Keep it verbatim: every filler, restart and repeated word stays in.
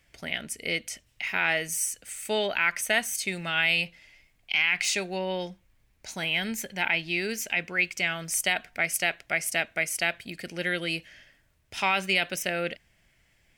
plans. It has full access to my actual plans that I use. I break down step by step by step by step. You could literally pause the episode,